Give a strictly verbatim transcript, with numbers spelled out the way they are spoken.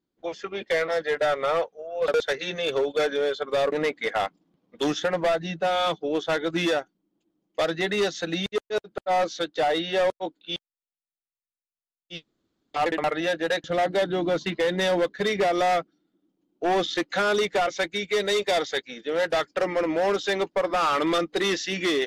कुछ भी कहना जिहड़ा ना वो सही नहीं होगा। जिवें सरदार ने कहा दूषणबाजी तां हो सकदी आ, पर जिहड़ी असलीयत आ सच्चाई आ वो की कर रही है। जिहड़े शलाघायोग असीं कहने आ वखरी गल आ, वो सिखां लई कर सकी कि नहीं कर सकी। जिवें डॉक्टर मनमोहन सिंह प्रधान मंत्री सीगे